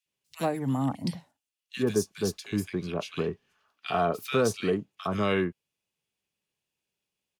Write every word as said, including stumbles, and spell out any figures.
blow your mind? Yeah, there's, there's two things actually. Uh, firstly, I know